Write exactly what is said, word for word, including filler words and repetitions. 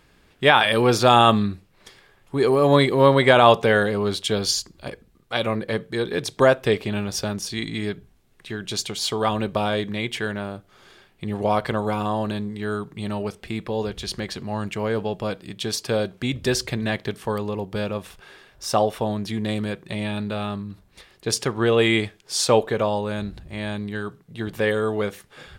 Yeah, it was. Um, we when we when we got out there, it was just. I, I don't. It, it's breathtaking in a sense. You, you you're just surrounded by nature and a, and you're walking around and you're you know with people that just makes it more enjoyable. But it just to be disconnected for a little bit of cell phones, you name it, and um, just to really soak it all in. And you're you're there with